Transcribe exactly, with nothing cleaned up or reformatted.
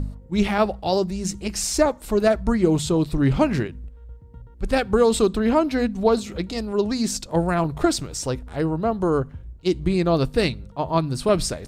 we have all of these except for that Brioso three hundred. But that Brioso three hundred was, again, released around Christmas. Like, I remember it being on the thing, on this website.